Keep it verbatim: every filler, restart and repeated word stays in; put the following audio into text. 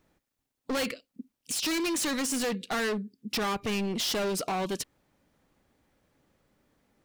like, streaming services are, are dropping shows all the time.